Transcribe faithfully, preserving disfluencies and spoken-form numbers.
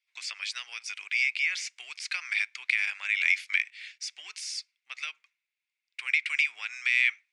को समझना बहुत ज़रूरी है कि यार स्पोर्ट्स का महत्व क्या है हमारी लाइफ में। स्पोर्ट्स मतलब ट्वेंटी ट्वेंटी वन में